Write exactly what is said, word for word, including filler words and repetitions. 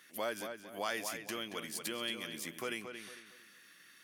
Why is it? Why is he doing what he's doing? And is he putting